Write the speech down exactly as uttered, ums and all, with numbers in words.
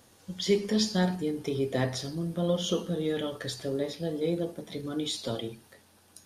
Objectes d'art i antiguitats amb un valor superior al que estableix la Llei del Patrimoni Històric.